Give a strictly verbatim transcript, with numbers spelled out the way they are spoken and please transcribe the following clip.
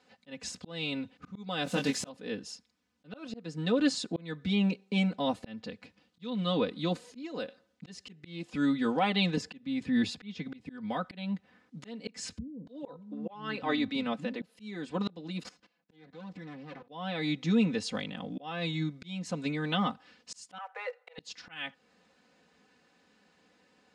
and explain who my authentic self is. Another tip is notice when you're being inauthentic. You'll know it. You'll feel it. This could be through your writing. This could be through your speech. It could be through your marketing. Then explore. Why are you being authentic? Fears. What are the beliefs that you're going through in your head? Why are you doing this right now? Why are you being something you're not? Stop it in its tracks.